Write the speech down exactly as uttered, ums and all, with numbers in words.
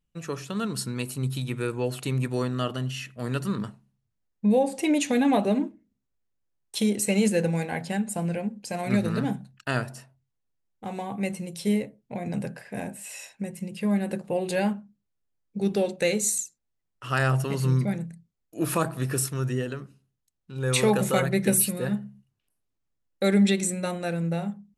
Hiç hoşlanır mısın? Metin iki gibi, Wolf Team gibi oyunlardan hiç oynadın mı? Wolf Team hiç oynamadım ki seni izledim oynarken sanırım. Sen Hı oynuyordun değil hı. mi? Evet. Ama Metin iki oynadık. Evet. Metin iki oynadık bolca. Good old days. Metin iki Hayatımızın oynadık. ufak bir kısmı diyelim. Level Çok ufak kasarak bir geçti. kısmı. Örümcek zindanlarında.